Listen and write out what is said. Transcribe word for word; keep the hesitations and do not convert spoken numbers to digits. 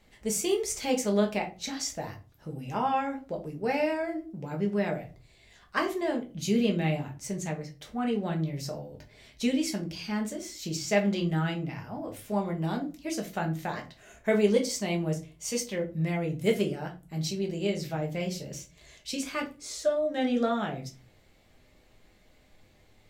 The Seams takes a look at just that, who we are, what we wear, and why we wear it. I've known Judy Mayotte since I was twenty-one years old. Judy's from Kansas. She's seventy-nine now, a former nun. Here's a fun fact. Her religious name was Sister Mary Vivia, and she really is vivacious. She's had so many lives.